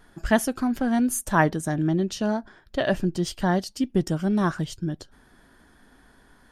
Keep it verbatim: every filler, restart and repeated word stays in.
der Pressekonferenz teilte sein Manager der Öffentlichkeit die bittere Nachricht mit.